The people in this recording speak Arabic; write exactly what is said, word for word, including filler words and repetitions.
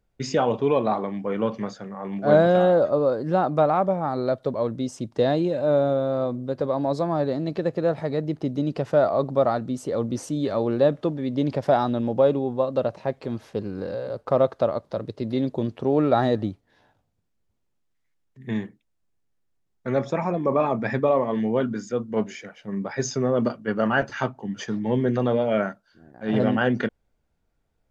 بي سي على طول ولا على موبايلات مثلا على الموبايل أه بتاعك؟ آه، لا بلعبها على اللابتوب او البي سي بتاعي. أه بتبقى معظمها لان كده كده الحاجات دي بتديني كفاءة اكبر على البي سي او البي سي او اللابتوب، بيديني كفاءة عن الموبايل وبقدر اتحكم في الكاركتر اكتر، بتديني كنترول عالي. مم. انا بصراحه لما بلعب بحب العب على الموبايل بالذات ببجي، عشان بحس ان انا ب- بيبقى معايا تحكم، مش المهم ان انا بقى يبقى معايا امكانيات